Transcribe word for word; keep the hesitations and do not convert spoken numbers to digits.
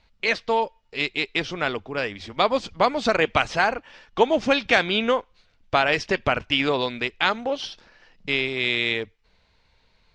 Esto eh, es una locura de división. Vamos, vamos a repasar cómo fue el camino para este partido donde ambos... Eh,